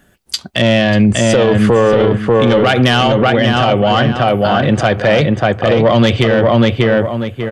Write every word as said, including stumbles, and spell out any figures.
And, and so for, for you know right now, you know, right we're now in Taiwan, in Taiwan, uh, in Taipei, in Taipei, we're only here, we're only here, we're only here.